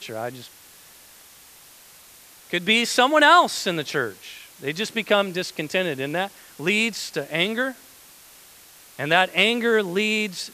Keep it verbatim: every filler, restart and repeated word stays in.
I just could be someone else in the church. They just become discontented, and that leads to anger. And that anger leads